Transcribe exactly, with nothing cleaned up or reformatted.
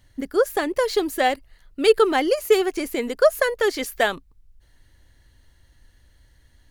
దుకు సంతోషం సార్. మీకు మళ్ళీ సేవ చేసేందుకు సంతోషిస్తాం.